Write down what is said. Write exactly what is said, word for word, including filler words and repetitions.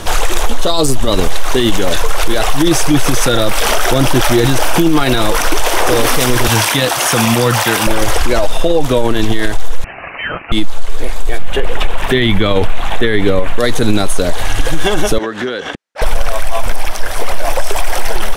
Charles's brother. There you go. We got three sluices set up. One, two, three. I just cleaned mine out. So I can't wait to just get some more dirt in there. We got a hole going in here. Deep. Yeah, yeah, check, check. There you go. There you go. Right to the nutsack. So we're good.